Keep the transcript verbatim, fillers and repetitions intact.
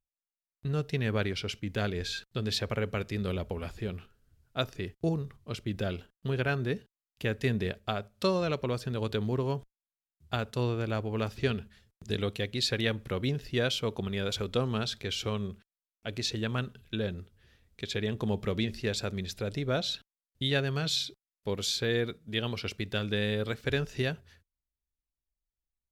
no tiene varios hospitales donde se va repartiendo la población. Hace un hospital muy grande que atiende a toda la población de Gotemburgo, a toda la población de lo que aquí serían provincias o comunidades autónomas, que son, aquí se llaman Län, que serían como provincias administrativas, y además, por ser, digamos, hospital de referencia,